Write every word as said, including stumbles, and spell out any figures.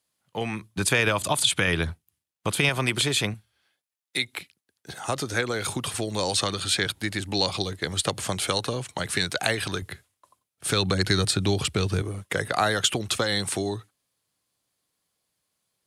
om de tweede helft af te spelen. Wat vind je van die beslissing? Ik had het heel erg goed gevonden als ze hadden gezegd... dit is belachelijk en we stappen van het veld af. Maar ik vind het eigenlijk veel beter dat ze doorgespeeld hebben. Kijk, Ajax stond twee-een voor.